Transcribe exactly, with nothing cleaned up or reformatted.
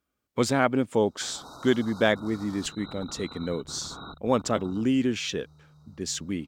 What's happening, folks? Good to be back with you this week on Taking Notes. I want to talk leadership this week.